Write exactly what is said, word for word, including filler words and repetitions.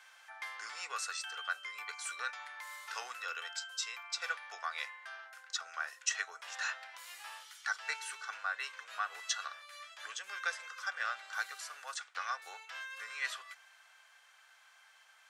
능이버섯이 들어간 능이백숙은 더운 여름에 지친 체력 보강에 정말 최고입니다. 닭백숙 한 마리 육만 오천 원. 요즘 물가 생각하면 가격선 뭐 적당하고 능이회 소